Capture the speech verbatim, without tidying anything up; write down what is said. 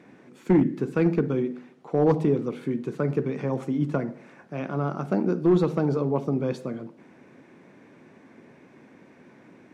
food, to think about quality of their food, to think about healthy eating. Uh, and I, I think that those are things that are worth investing in.